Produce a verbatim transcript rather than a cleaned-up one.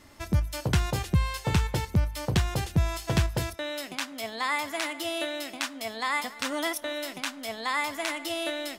their lives again, their lives to pull us, their lives again.